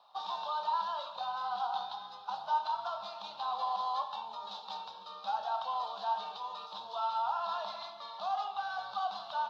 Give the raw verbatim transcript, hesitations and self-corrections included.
Kada po dari busuai, korumbat pabutang